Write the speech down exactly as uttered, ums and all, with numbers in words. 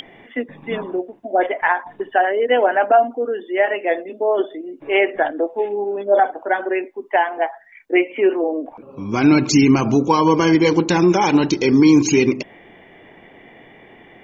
sixteen ndokufunga kuti ah tisaire wana bamukuru zviya rega ndimbozviedza ndokunyora bhuku rangu rekutanga rechirungu. Vanoti mabhuku avo maviri ekutanga anoti A Means to an